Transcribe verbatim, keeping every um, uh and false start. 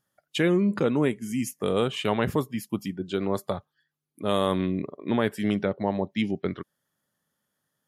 Ce încă nu există, și au mai fost discuții de genul ăsta, um, nu mai țin minte acum motivul pentru